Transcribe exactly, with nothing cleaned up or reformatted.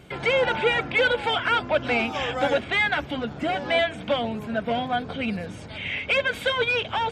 Indeed appear beautiful outwardly, but within are full of dead men's bones and of all uncleanness. Even so ye also